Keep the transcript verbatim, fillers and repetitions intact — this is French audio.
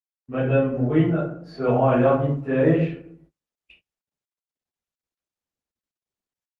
Madame Bruyn se rend à l'Ermitage.